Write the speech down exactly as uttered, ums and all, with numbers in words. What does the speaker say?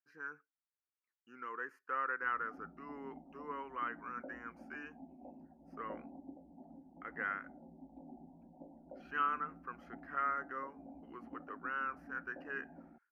You know, they started out as a duo, duo like Run D M C. So I got Shauna from Chicago, who was with the Rhyme Syndicate.